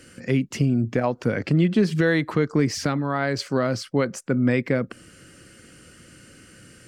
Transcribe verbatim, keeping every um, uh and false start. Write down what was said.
eighteen Delta. Can you just very quickly summarize for us what's the makeup?